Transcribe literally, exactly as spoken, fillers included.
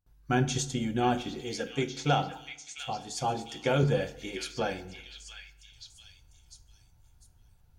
Manchester United is a big club. I decided to go there, he explained.